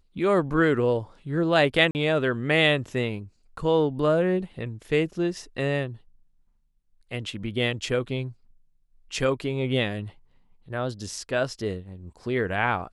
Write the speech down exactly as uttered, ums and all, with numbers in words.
You're brutal. You're like any other man thing. Cold-blooded and faithless and... And she began choking, choking again, and I was disgusted and cleared out.